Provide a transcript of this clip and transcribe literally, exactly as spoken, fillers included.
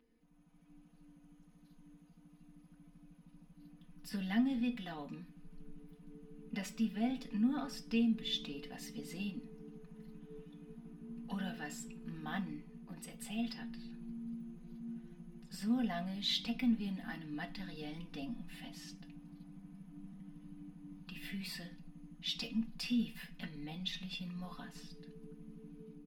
Solange wir glauben, dass die Welt nur aus dem besteht, was wir sehen oder was man uns erzählt hat, solange stecken wir in einem materiellen Denken fest. Die Füße stecken tief im menschlichen Morast.